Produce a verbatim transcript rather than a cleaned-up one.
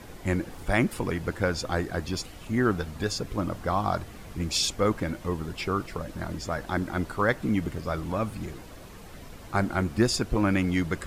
And thankfully, because I, I just hear the discipline of God being spoken over the church right now. He's like, I'm, I'm correcting you because I love you. I'm, I'm disciplining you because